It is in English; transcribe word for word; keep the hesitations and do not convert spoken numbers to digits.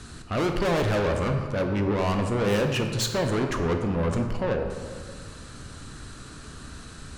I replied, however, that we were on a voyage of discovery toward the northern pole.